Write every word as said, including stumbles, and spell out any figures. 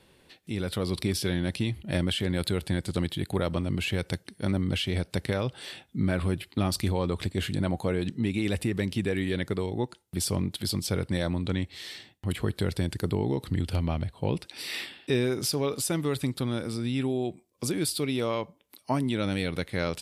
életrajzot készíteni neki, elmesélni a történetet, amit ugye korábban nem mesélhettek, nem mesélhettek el, mert hogy Lansky haldoklik, és ugye nem akarja, hogy még életében kiderüljenek a dolgok, viszont, viszont szeretné elmondani, hogy hogy történtek a dolgok, miután már meghalt. Szóval Sam Worthington, ez az író, az ő sztoria annyira nem érdekelt,